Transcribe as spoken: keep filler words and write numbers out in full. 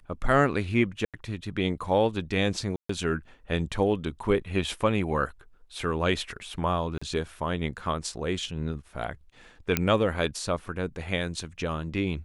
Apparently he objected to being called a dancing lizard and told to quit his funny work. Sir Leicester smiled as if finding consolation in the fact that another had suffered at the hands of John Dene.